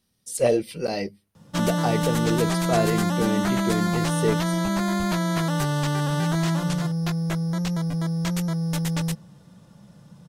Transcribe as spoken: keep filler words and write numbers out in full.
Shelf life: the item will expire in twenty twenty-six.